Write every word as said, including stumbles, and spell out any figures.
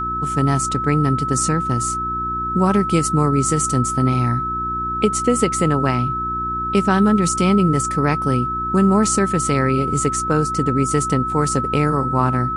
finesse to bring them to the surface. Water gives more resistance than air. It's physics in a way. If I'm understanding this correctly, when more surface area is exposed to the resistant force of air or water,